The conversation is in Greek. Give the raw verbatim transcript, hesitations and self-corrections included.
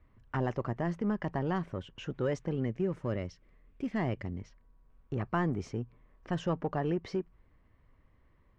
Αλλά το κατάστημα κατά λάθος σου το έστελνε δύο φορές. Τι θα έκανες? Η απάντηση θα σου αποκαλύψει